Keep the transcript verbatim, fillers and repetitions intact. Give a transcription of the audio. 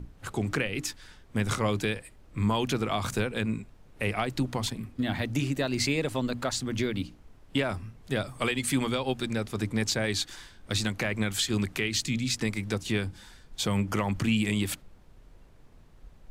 concreet, met een grote motor erachter en A I-toepassing. Ja, het digitaliseren van de customer journey. Ja, ja, alleen ik viel me wel op, inderdaad, wat ik net zei, is als je dan kijkt naar de verschillende case studies, denk ik dat je zo'n Grand Prix en je